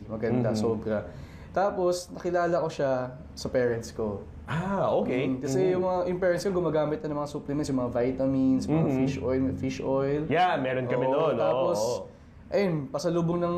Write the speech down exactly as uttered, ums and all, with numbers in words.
Maganda, mm-hmm. sobra. Tapos, nakilala ko siya sa parents ko. Ah, okay. Mm, kasi mm-hmm. yung, mga, yung parents ko gumagamit na ng mga supplements, yung mga vitamins, mm-hmm. mga fish oil, fish oil. Yeah, meron kami noon. Tapos, oh. ayun, pasalubong ng